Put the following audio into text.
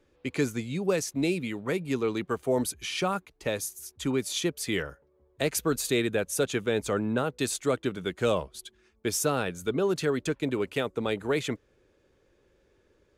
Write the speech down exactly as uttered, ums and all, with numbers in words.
because the U S Navy regularly performs shock tests to its ships here. Experts stated that such events are not destructive to the coast. Besides, the military took into account the migration